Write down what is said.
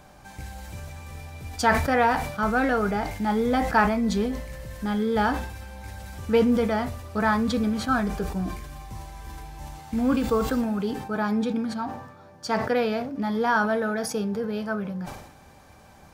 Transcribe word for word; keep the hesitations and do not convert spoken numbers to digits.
சர்க்கரை அவளோட நல்லா கரைஞ்சி நல்லா வெந்துட ஒரு அஞ்சு நிமிஷம் எடுத்துக்கும். மூடி போட்டு மூடி ஒரு அஞ்சு நிமிஷம் சர்க்கரையை நல்லா அவளோட சேர்ந்து வேக விடுங்க.